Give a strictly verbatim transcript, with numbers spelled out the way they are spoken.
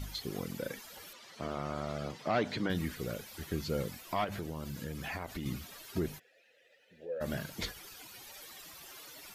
to one day. Uh, I commend you for that, because uh, I, for one, am happy with where I'm at.